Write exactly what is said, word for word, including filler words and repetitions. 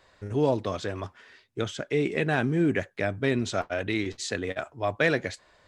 huoltoasema, jossa ei enää myydäkään bensaa ja diisseliä, vaan pelkästään